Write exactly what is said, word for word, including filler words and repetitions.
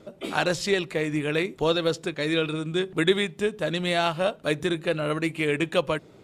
அரசியல் கைதிகளை போதை வஸ்து கைதிகளிலிருந்து விடுவித்து தனிமையாக வைத்திருக்க நடவடிக்கை எடுக்கப்பட்டு